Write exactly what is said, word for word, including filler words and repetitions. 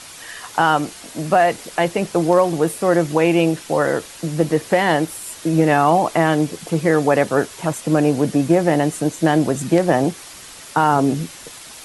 Um, but I think the world was sort of waiting for the defense, you know, and to hear whatever testimony would be given. And since none was given, um,